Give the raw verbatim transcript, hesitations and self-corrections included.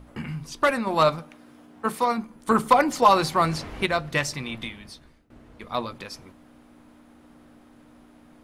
Spreading the love. For fun, for fun, flawless runs, hit up Destiny dudes. Yo, I love Destiny.